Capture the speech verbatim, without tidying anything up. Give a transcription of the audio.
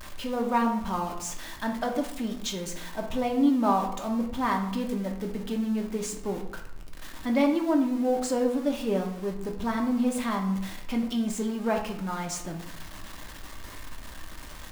Circular ramparts and other features are plainly marked on the plan given at the beginning of this book, and anyone who walks over the hill with the plan in his hand can easily recognize them.